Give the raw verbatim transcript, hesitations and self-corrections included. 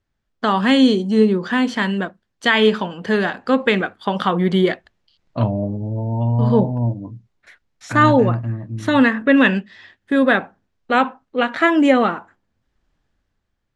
ต่อให้ยืนอยู่ข้างฉันแบบใจของเธออะก็เป็นแบบของเขาอยู่ดีอะอ๋อโอ้โหเศอ่าร้าอ่ะอ่าอ่าอืมเศร้านะเป็นเหมือนฟิลแบบรับรักข้างเดียวอ่ะ